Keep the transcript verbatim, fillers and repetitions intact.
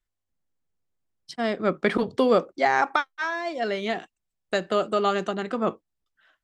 ใช่แบบไปทุบตู้แบบอย่าไปอะไรเงี้ยแต่ตัวตัวเราในตอนนั้นก็แบบ